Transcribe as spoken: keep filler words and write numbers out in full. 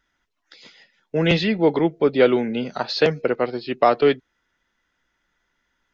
Un esiguo gruppo di alunni ha sempre partecipato e